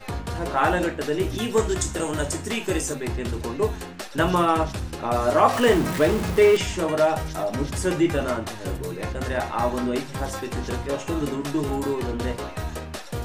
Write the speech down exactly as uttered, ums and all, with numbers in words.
ಕಾಲಘಟ್ಟದಲ್ಲಿ ಈ ಒಂದು ಚಿತ್ರವನ್ನು ಚಿತ್ರೀಕರಿಸಬೇಕೆಂದುಕೊಂಡು ನಮ್ಮ ರಾಕ್ಲೈನ್ ವೆಂಕಟೇಶ್ ಅವರ ಮುತ್ಸದ್ದಿತನ ಅಂತ ಹೇಳ್ಬೋದು. ಯಾಕಂದ್ರೆ ಆ ಒಂದು ಐತಿಹಾಸಿಕ ಚಿತ್ರಕ್ಕೆ ಅಷ್ಟೊಂದು ದುಡ್ಡು ಹೂಡುವುದಂದ್ರೆ